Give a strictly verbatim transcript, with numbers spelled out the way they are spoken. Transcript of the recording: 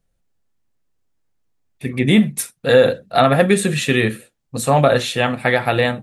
في الجديد، آه، انا بحب يوسف الشريف، بس هو ما بقاش يعمل حاجه حاليا.